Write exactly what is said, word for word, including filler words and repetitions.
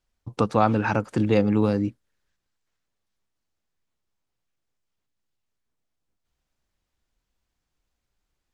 خطط واعمل الحركات اللي بيعملوها دي.